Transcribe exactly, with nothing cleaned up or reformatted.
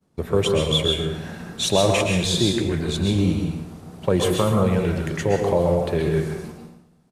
The first officer slouched in his seat with his knee placed firmly under the control column to